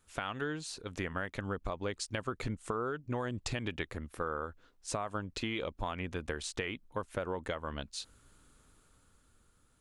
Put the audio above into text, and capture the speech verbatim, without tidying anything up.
Founders of the American republics never conferred nor intended to confer sovereignty upon either their state or federal governments.